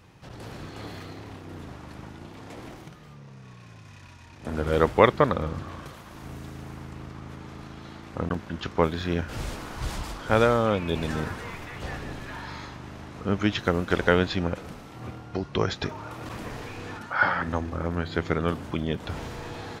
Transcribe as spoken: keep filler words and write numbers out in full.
En el aeropuerto nada. Bueno, un pinche policía. Jada, ne, ne, ne. Un pinche camión que le cabe encima. El puto este. Ah, no mames, se frenó el puñeta.